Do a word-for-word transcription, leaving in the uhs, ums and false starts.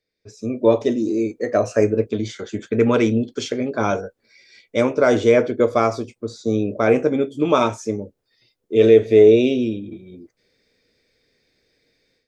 Assim, igual aquele aquela saída daquele show, tipo, que eu demorei muito para chegar em casa. É um trajeto que eu faço, tipo assim, quarenta minutos no máximo. Eu levei